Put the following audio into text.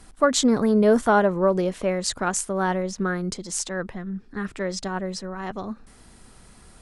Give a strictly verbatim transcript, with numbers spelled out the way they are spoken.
Fortunately, no thought of worldly affairs crossed the latter's mind to disturb him after his daughter's arrival.